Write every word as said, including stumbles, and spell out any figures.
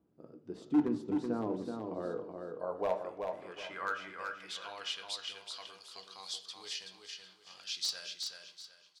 Uh, the students themselves are, are, are wealthy. wealthy. Yeah, she argued that the scholarships don't cover the full cost of tuition, uh, she said. She said.